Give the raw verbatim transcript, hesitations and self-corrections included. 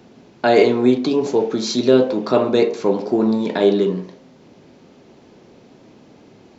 I Am waiting For Priscila to Come Back from Coney Island